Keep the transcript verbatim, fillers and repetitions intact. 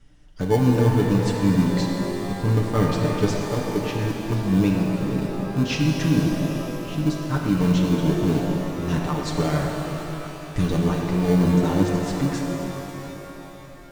I've only known her these few weeks, but from the first I just felt that she was made for me, and she too. She was happy when she was with me, that I'll swear. There's a light in a woman's eyes that speaks